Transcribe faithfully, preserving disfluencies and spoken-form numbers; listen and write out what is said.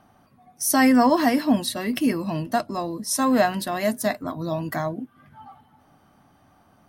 細佬喺洪水橋洪德路收養左一隻流浪狗